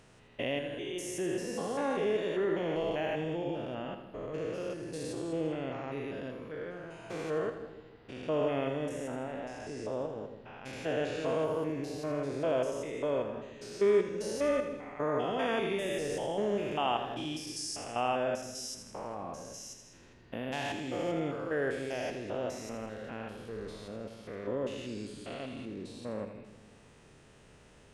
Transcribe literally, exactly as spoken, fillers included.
And it's this